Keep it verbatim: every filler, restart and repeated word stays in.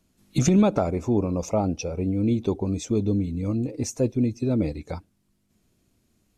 I firmatari furono Francia, Regno Unito con i suoi Dominion e Stati Uniti d'America.